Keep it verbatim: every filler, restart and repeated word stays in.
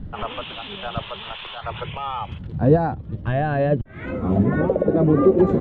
Dapat dapat dapat dapat mam. Ayah, ayah, ayah. Kita butuh